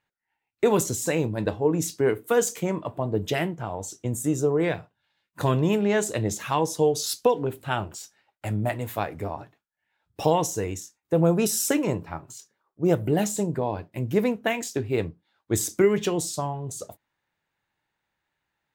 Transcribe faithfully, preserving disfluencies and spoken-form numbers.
It was the same when the Holy Spirit first came upon the Gentiles in Caesarea. Cornelius and his household spoke with tongues and magnified God. Paul says that when we sing in tongues, we are blessing God and giving thanks to Him with spiritual songs of